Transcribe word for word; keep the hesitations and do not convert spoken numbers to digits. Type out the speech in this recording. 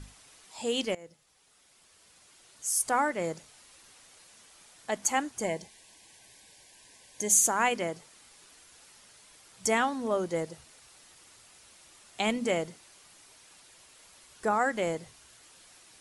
hated, started, attempted, decided, downloaded, ended, guarded,